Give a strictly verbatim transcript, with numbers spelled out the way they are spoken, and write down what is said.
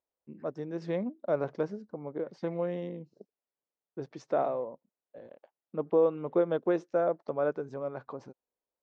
¿Atiendes bien a las clases? Como que soy muy despistado, eh, no puedo me cue me cuesta tomar atención a las cosas.